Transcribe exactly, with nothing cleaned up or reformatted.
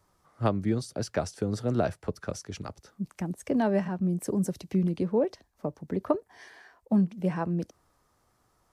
haben wir uns als Gast für unseren Live-Podcast geschnappt. Ganz genau, wir haben ihn zu uns auf die Bühne geholt, vor Publikum. Und wir haben mit